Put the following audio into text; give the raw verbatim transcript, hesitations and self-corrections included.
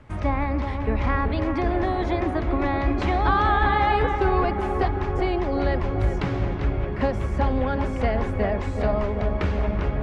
You're having delusions of grandeur. I'm through accepting limits, 'cause someone says they're so.